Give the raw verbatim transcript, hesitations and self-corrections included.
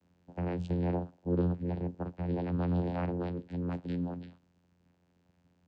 A la señora Juro le reportaría la mano de Arwen en matrimonio.